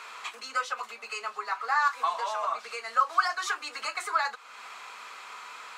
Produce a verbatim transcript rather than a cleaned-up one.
Hindi daw siya magbibigay ng bulaklak, hindi Oo. daw siya magbibigay ng lobo. Wala daw siyang bibigay kasi wala daw